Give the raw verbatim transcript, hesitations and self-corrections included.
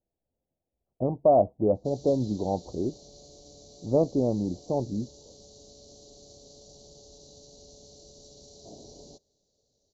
Impasse de la Fontaine du Grand Pré, vingt et un mille cent dix